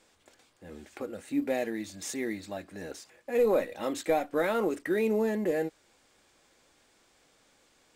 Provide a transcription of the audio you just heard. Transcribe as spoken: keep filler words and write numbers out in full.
and putting a few batteries in series like this. Anyway, I'm Scott Brown with Green Wind, and